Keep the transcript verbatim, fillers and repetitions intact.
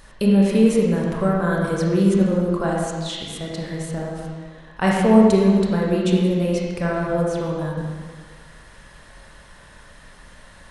In refusing that poor man his reasonable request, she said to herself, I foredoomed my rejuvenated girlhood's romance.